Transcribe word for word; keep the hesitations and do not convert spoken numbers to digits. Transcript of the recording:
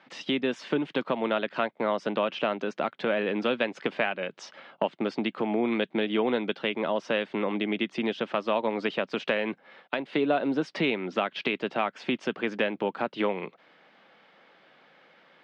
Jedes fünfte kommunale Krankenhaus in Deutschland ist aktuell insolvenzgefährdet. Oft müssen die Kommunen mit Millionenbeträgen aushelfen, um die medizinische Versorgung sicherzustellen. Ein Fehler im System, sagt Städtetags-Vizepräsident Burkhard Jung.